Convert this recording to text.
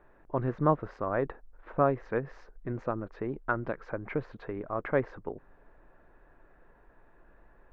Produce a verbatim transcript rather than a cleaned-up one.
On his mother's side, phthisis, insanity, and eccentricity are traceable.